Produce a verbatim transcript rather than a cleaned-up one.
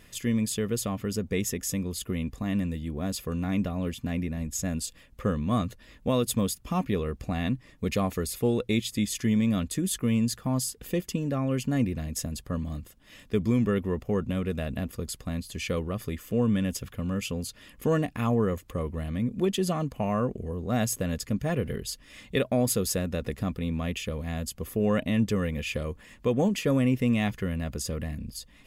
Streaming service offers a basic single-screen plan in the U S for nine dollars and ninety-nine cents per month, while its most popular plan, which offers full H D streaming on two screens, costs fifteen dollars and ninety-nine cents per month. The Bloomberg report noted that Netflix plans to show roughly four minutes of commercials for an hour of programming, which is on par or less than its competitors. It also said that the company might show ads before and during a show, but won't show anything after an episode ends.